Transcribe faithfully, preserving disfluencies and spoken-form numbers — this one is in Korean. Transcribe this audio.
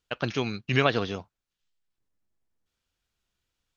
약간 좀 유명하죠, 그죠?